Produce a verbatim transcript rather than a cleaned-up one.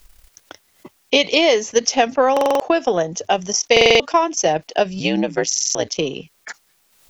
It is the temporal equivalent of the spatial concept of universality.